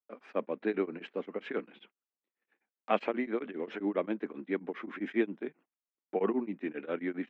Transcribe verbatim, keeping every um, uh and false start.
Zapatero en estas ocasiones. Ha salido, llegó seguramente con tiempo suficiente, por un itinerario distinto